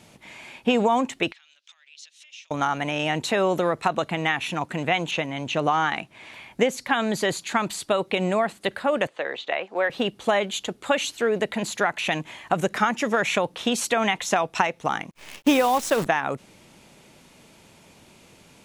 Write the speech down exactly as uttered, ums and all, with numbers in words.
He won't become the party's official nominee until the Republican National Convention in July. This comes as Trump spoke in North Dakota Thursday, where he pledged to push through the construction of the controversial Keystone X L pipeline. He also vowed